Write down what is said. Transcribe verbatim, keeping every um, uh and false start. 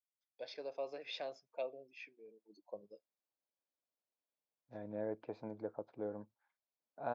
Başka da fazla bir şansım kaldığını düşünmüyorum bu konuda. Yani, evet, kesinlikle katılıyorum. Eee,